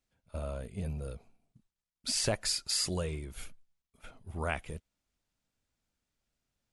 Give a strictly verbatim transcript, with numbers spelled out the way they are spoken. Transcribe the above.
uh, in the sex slave racket.